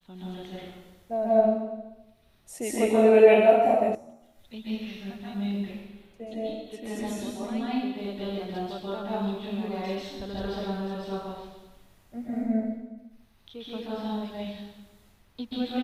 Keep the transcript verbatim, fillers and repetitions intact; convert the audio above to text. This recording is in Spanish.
Claro. Sí, sí, cuando de verdad sabes. Exactamente. Sí, se transforma y te teletransporta mucho en lugares, solo cerrando los ojos. Uh-huh. Qué cosa más bella. ¿Y tú